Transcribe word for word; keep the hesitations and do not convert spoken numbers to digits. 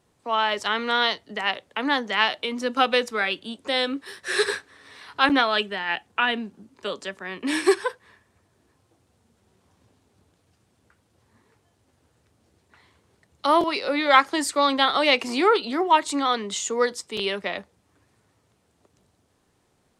Wise, I'm not that I'm not that into puppets where I eat them. I'm not like that. I'm built different. Oh, wait, oh, you're actually scrolling down. Oh yeah, because you're you're watching on Shorts feed. Okay.